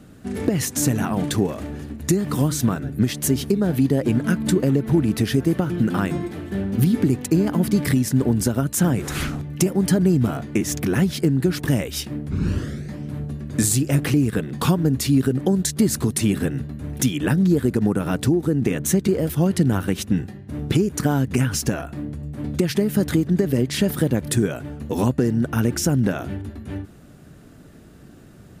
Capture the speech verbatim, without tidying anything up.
Bestsellerautor Dirk Rossmann mischt sich immer wieder in aktuelle politische Debatten ein. Wie blickt er auf die Krisen unserer Zeit? Der Unternehmer ist gleich im Gespräch. Sie erklären, kommentieren und diskutieren. Die langjährige Moderatorin der Z D F-Heute-Nachrichten, Petra Gerster. Der stellvertretende Welt-Chefredakteur, Robin Alexander.